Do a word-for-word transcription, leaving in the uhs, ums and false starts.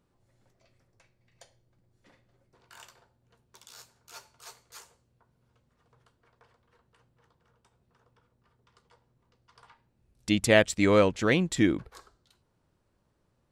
Detach the oil drain tube.